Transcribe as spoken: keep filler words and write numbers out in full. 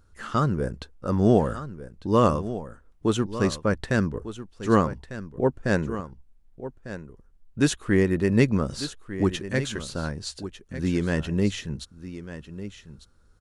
Convent, amour, Convent, love, amour, was replaced love, by timbre, was replaced drum, by timbre, or pendor. Or pendor. This created enigmas, this created which, enigmas exercised which exercised the imaginations. The imaginations.